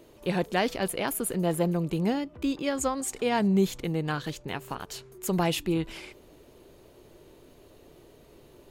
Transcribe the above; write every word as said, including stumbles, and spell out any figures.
Ihr hört gleich als erstes in der Sendung Dinge, die ihr sonst eher nicht in den Nachrichten erfahrt. Zum Beispiel: